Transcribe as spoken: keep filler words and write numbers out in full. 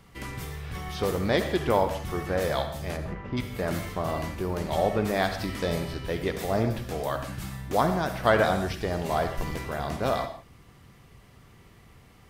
So to make the dogs prevail and to keep them from doing all the nasty things that they get blamed for, why not try to understand life from the ground up?